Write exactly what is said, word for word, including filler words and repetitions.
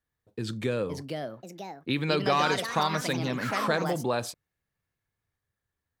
is go. Is go. Is go. Even though, Even though God, God is promising him incredible blessings.